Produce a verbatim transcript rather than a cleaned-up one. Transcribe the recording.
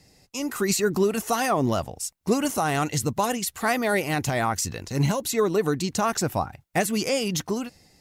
Increase your glutathione levels. Glutathione is the body's primary antioxidant and helps your liver detoxify. As we age, glutathione